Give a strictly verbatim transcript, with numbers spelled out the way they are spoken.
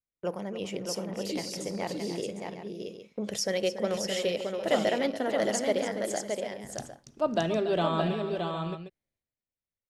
con amici, insomma, poi cerca di segnarvi con persone che conosci, però è veramente una bella esperienza. Va bene, allora...